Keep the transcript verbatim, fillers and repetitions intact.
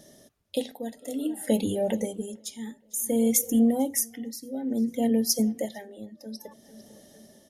El cuartel inferior derecha se destinó exclusivamente a los enterramientos de plata.